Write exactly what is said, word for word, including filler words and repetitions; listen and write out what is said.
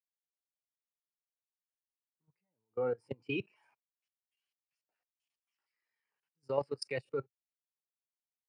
Okay, we'll go to Cintiq. This is also sketchbook.